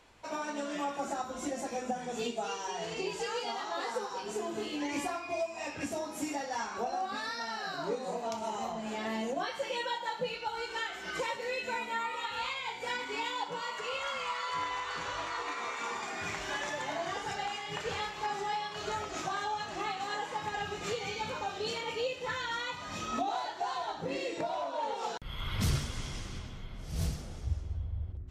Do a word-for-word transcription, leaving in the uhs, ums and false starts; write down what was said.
Abangan nyo yung mga pasabog sila sa Gandang Matibay. Suki na naman, suki, suki na. Isang buong episode sila lang. Walang wow! Once again, about the people, we've got Catherine Bernardo and Danielle Padilla! Nasabayan na ni Tiang Kawoy ang inyong bawat hay oras na para bukina inyong kapamilya na gitan. What the people!